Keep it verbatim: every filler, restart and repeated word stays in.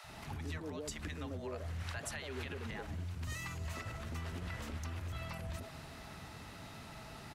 with your rod tip in the water. That's how you'll get a pound.